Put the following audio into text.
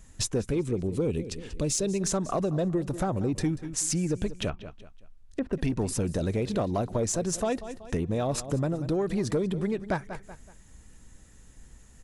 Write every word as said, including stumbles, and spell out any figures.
the favorable verdict by sending some other member of the family to see the picture. If the people so delegated are likewise satisfied, they may ask the man at the door if he is going to bring it back.